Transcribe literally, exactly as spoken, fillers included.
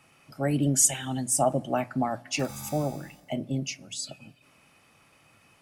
grating sound and saw the black mark jerk forward an inch or so.